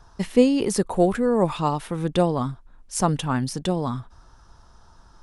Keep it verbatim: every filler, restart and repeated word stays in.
A fee is a quarter or half of a dollar, sometimes a dollar.